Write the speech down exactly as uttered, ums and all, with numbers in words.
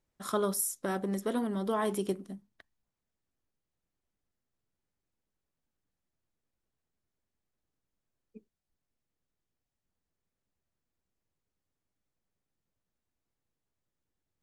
خلاص بقى بالنسبة لهم الموضوع عادي جدا.